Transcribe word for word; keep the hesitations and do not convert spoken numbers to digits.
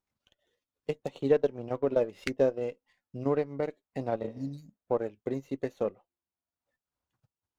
Esta gira terminó con la visita de Nuremberg en Alemania por el príncipe solo.